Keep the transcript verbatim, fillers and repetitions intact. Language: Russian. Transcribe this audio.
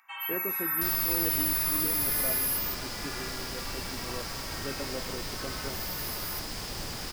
Это содействовало бы усилиям направленным на достижение необходимого в этом вопросе консенсуса.